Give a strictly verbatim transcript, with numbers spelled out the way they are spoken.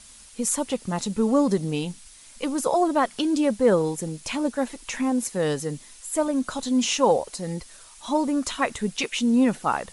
His subject matter bewildered me. It was all about India bills and telegraphic transfers and selling cotton short and holding tight to Egyptian Unified.